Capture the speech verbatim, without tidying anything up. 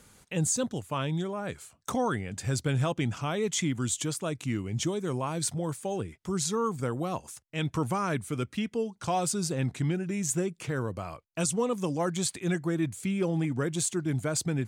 and simplifying your life. Corient has been helping high achievers just like you enjoy their lives more fully, preserve their wealth, and provide for the people, causes, and communities they care about. As one of the largest integrated fee-only registered investment